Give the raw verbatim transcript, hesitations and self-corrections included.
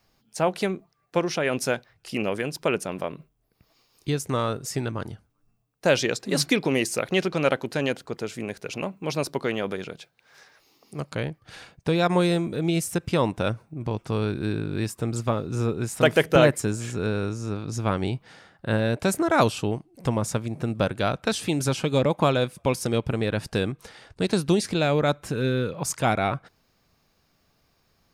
całkiem poruszające kino, więc polecam wam. Jest na Cinemanie. Też jest. Jest w kilku miejscach. Nie tylko na Rakutenie, tylko też w innych też. No, można spokojnie obejrzeć. Okej. Okay. To ja moje miejsce piąte, bo to y, jestem, z wa- z, jestem tak, w tak, plecy tak. Z, z, z wami. E, to jest Na rauszu Thomasa Vinterberga. Też film z zeszłego roku, ale w Polsce miał premierę w tym. No i to jest duński laureat y, Oscara.